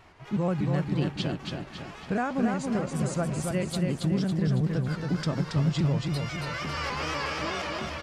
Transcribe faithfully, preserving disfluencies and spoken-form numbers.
Godina priča. Pravo mesto za svaki srećan i tužan trenutak u čovekovom životu.